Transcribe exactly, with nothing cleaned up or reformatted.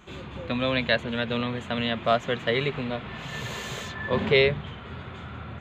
तुम लोगों ने क्या समझा, मैं तुम लोगों के सामने यहाँ पासवर्ड सही लिखूँगा। ओके